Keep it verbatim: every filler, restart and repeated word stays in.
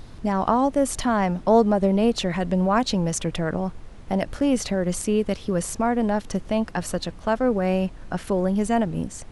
Now all this time, Old Mother Nature had been watching Mister Turtle, and it pleased her to see that he was smart enough to think of such a clever way of fooling his enemies.